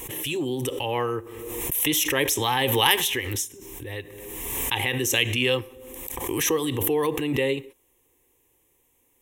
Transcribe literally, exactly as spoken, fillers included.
fueled our Fish Stripes Live live streams. That I had this idea shortly before opening day.